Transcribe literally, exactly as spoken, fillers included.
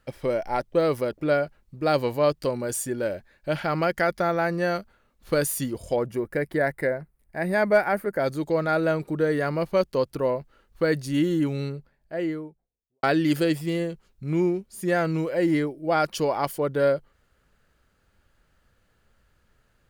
ƒe akpe eve kple blaeve-vɔ-etɔ̃ me si le xexea me katã la nye ƒe si xɔ dzo kekeake. Ehiã be Afrika dukɔwo nalé ŋku ɖe yame ƒe tɔtrɔ ƒe dziyiyi ŋu eye woali vevie nu sia nu eye woatsɔ afɔ ɖe